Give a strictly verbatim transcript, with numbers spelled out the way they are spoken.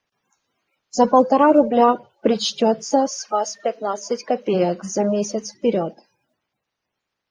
За полтора рубля причтется с вас пятнадцать копеек за месяц вперед.